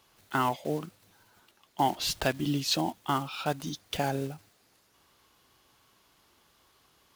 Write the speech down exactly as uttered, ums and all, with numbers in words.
un rôle en stabilisant un radical.